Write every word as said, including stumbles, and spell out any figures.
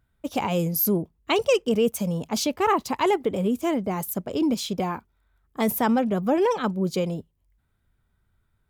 take a yanzu. An ƙirƙire ta ne a shekara ta alif ɗari tara da saba'in da shida. An samar da birnin Abuja ne